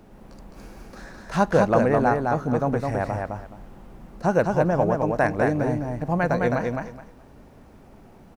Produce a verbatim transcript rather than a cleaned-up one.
ถ้าเกิดเราไม่ได้รักก็คือไม่ต้องไปแคร์ป่ะถ้าเกิดพ่อแม่บอกว่าต้องแต่งแล้วยังไงให้พ่อแม่แต่งเองไหม